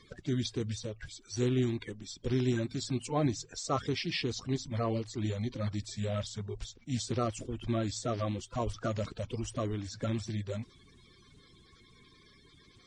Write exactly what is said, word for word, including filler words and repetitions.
აქტივისტებისათვის ზელიუნკების ბრილიანტის მწვანის სახეში შესხმის მრავალწლიანი ტრადიცია არსებობს. ის რაც ხუთ მაისს საღამოს თავს გადახდათ რუსთაველის გამზრიდან